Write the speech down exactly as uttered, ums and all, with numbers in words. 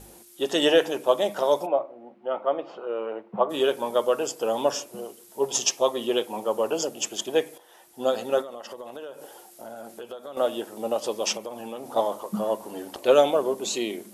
Եթե երեք լիր փակենք, քաղաքում միանգամից փակը երեք մանկաբարձ դրա համար որպեսզի չփակը երեք մանկաբարձ, ինչպես գիտեք, հիմնական աշխատանքները պետական եւ մնացած աշխատանքները հիմնականում քաղաքում են։ Դրա համար որպեսզի